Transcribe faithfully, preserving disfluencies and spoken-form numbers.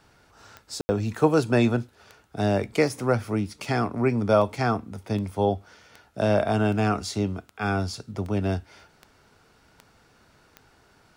So he covers Maven, uh, gets the referee to count, ring the bell, count the pinfall, uh, and announce him as the winner.